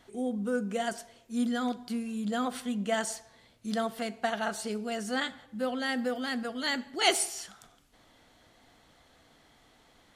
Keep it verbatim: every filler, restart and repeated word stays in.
Au begasse, il en tue, il en frigasse, il en fait part à ses voisins, Berlin, Berlin, Berlin, pouesse.